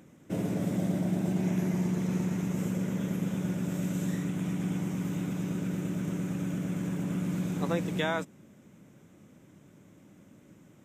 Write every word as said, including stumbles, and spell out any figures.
I think the guys